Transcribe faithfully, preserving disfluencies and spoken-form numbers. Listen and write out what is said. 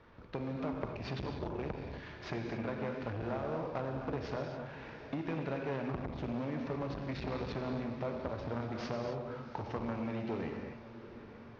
Actualmente, para que si esto ocurre, se tendrá que dar traslado a la empresa y tendrá que además su nueva información de visualización ambiental para ser analizado conforme al mérito de ello.